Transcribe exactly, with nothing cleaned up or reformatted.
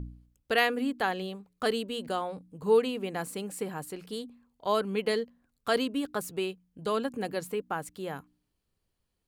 Primary तालीम क़रीबी गाँव घोड़ी विना सिंग से हासिल की और मिडल क़रीबी क़स्बे दौलतनगर से पास किया।